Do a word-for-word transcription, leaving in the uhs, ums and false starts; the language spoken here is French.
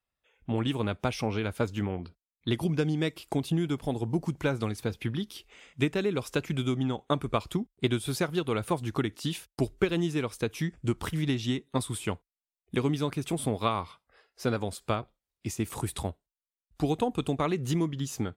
Mon livre n'a pas changé la face du monde. Les groupes d'amis mecs continuent de prendre beaucoup de place dans l'espace public, d'étaler leur statut de dominant un peu partout et de se servir de la force du collectif pour pérenniser leur statut de privilégiés insouciants. Les remises en question sont rares, ça n'avance pas et c'est frustrant. Pour autant, peut-on parler d'immobilisme ?